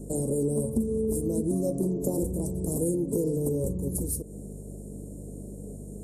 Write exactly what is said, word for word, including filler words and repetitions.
reloj y me ayuda a pintar transparente el dolor. Confieso